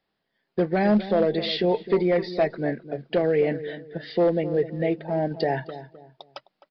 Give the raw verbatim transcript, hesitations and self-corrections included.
The round followed a short video segment of Dorian performing with Napalm Death.